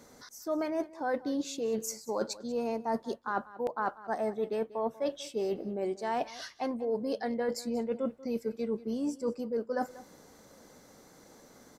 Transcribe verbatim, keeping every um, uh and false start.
सो so, मैंने thirty shades swatch किए हैं ताकि आपको आपका एवरीडे परफेक्ट शेड मिल जाए, एंड वो भी under three hundred to three fifty rupees, जो कि बिल्कुल